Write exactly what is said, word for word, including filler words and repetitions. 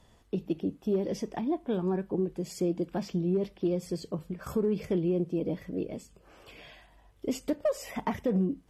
etiketeer, is dit eintlik belangrik om te sê, dit was leerkeuses of groeigeleenthede gewees. Dis dikwels egter